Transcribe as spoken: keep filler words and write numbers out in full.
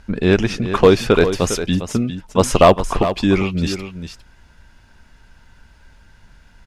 dem ehrlichen, ehrlichen Käufer, Käufer etwas bieten, etwas bieten was Raubkopierer nicht